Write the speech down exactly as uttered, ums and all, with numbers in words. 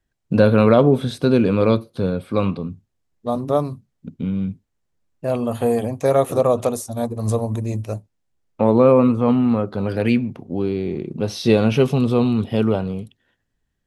ده كانوا بيلعبوا في استاد الامارات آه، في لندن. لندن. مم. يلا خير، انت ايه رايك في دوري ابطال السنه دي بنظامه الجديد ده؟ والله هو نظام كان غريب و... بس انا شايفه نظام حلو يعني.